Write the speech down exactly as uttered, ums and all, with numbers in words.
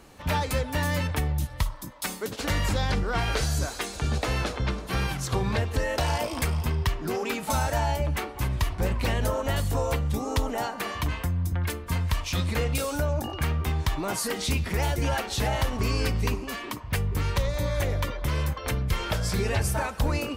For truths and rights. Scommetterei, lo rifarei, perché non è fortuna. Ci credi o no, ma se ci credi accenditi. Si resta qui